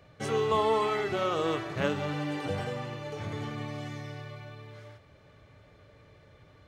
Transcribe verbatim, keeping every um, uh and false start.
Lord of heaven.